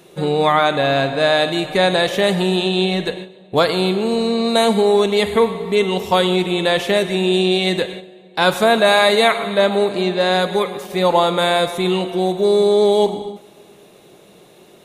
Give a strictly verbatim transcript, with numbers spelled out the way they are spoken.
هو على ذلك لشهيد وإنه لحب الخير لشديد أفلا يعلم إذا بعثر ما في القبور